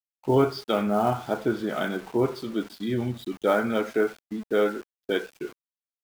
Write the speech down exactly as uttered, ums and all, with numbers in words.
Kurz danach hatte sie eine kurze Beziehung zu Daimler-Chef Dieter Zetsche.